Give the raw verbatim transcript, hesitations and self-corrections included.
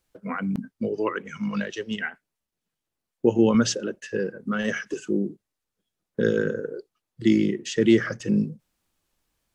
عن موضوع يهمنا جميعا، وهو مسألة ما يحدث لشريحة